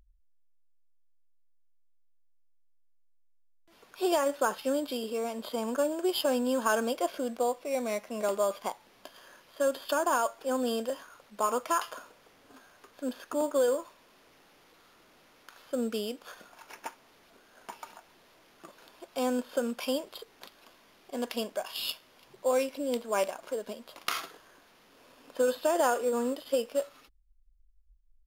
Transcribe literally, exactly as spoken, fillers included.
Hey guys, Laughter G here, and today I'm going to be showing you how to make a food bowl for your American Girl doll's pet. So to start out, you'll need a bottle cap, some school glue, some beads, and some paint and a paintbrush. Or you can use whiteout for the paint. So to start out, you're going to take